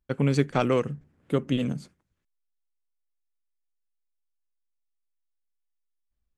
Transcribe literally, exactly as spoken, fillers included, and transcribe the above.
sea, con ese calor. ¿Qué opinas?